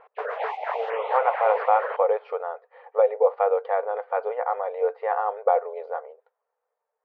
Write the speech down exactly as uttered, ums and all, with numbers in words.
میلیون‌ها نفر از شهر خارج شدند ولی با فدا کردن فضای عملیاتی امن بر روی زمین.